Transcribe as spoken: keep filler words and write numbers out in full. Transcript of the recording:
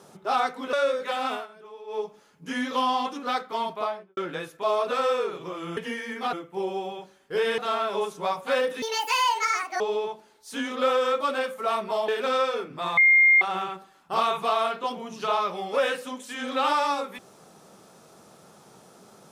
Ta couleur guindeau, durant toute la campagne, ne laisse pas d'heureux du mal de peau, et d'un au soir fait sur le bonnet flamand et le marin, avale ton bout de jarron et souque sur la vie.